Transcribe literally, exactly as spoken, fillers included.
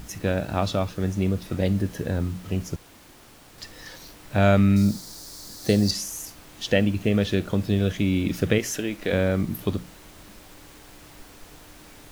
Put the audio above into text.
anschaffen, wenn es niemand verwendet, ähm, bringt es ähm, dann ist das ständige Thema ist eine kontinuierliche Verbesserung ähm, von der